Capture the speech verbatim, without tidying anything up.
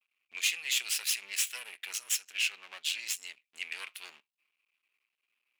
Мужчина, еще совсем не старый, казался отрешенным от жизни, не мертвым.